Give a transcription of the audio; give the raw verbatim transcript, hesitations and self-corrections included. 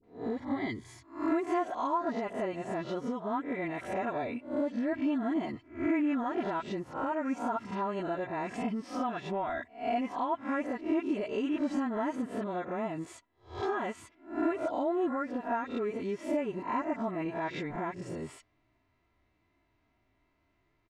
With Quince. Quince has all the jet-setting essentials you'll want for your next getaway, like European linen, premium luggage options, buttery soft Italian leather bags, and so much more. And it's all priced at fifty to eighty percent less than similar brands. Plus, Quince only works with factories that use safe and ethical manufacturing practices.